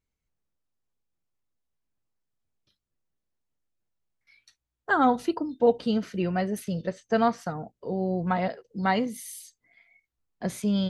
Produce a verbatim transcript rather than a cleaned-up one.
Não, fica um pouquinho frio, mas assim, pra você ter noção, o mai- o mais, assim,